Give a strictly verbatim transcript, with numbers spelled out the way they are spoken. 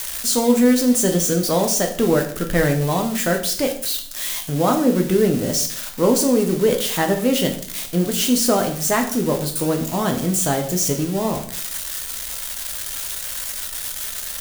Soldiers and citizens all set to work preparing long, sharp sticks. And while we were doing this, Rosalie the witch had a vision in which she saw exactly what was going on inside the city wall.